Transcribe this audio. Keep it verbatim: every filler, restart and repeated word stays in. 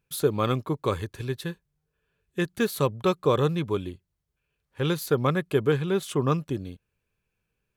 ସେମାନଙ୍କୁ କହିଥିଲି ଯେ ଏତେ ଶବ୍ଦ କରନି ବୋଲି, ହେଲେ ସେମାନେ କେବେ ହେଲେ ଶୁଣନ୍ତିନି ।